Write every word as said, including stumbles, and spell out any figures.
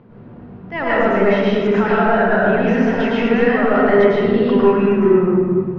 That was when she discovered the abuse her children were allegedly going through.